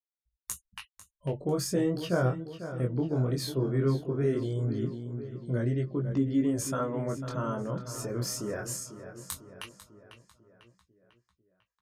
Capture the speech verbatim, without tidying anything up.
Okuusa enkya ebbugumu lisuubira okuba eringi nga liri ku digiri nsanvu mu ttaano Celsius.